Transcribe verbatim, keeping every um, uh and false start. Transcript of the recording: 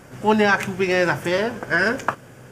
On est à couper les affaires, hein?